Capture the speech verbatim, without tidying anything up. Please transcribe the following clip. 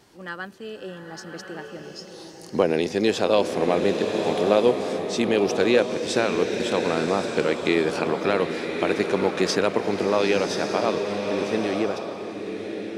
Un avance en las investigaciones. Bueno, el incendio se ha dado formalmente por controlado. Sí me gustaría precisar, lo he precisado alguna vez más, pero hay que dejarlo claro. Parece como que se da por controlado y ahora se ha apagado. El incendio lleva...